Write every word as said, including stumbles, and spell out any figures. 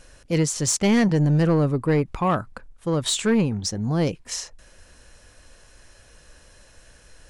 It is to stand in the middle of a great park, full of streams and lakes.